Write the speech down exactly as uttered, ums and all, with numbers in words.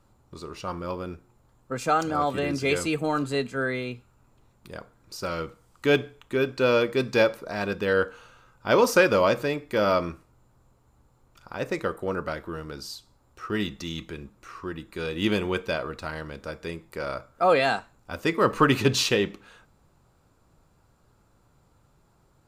Was it Rashaan Melvin? Rashaan Melvin, J C Horn's injury. Yeah. So good, good, uh, good depth added there. I will say though, I think, um, I think our cornerback room is pretty deep and pretty good, even with that retirement. I think. Uh, oh yeah. I think we're in pretty good shape.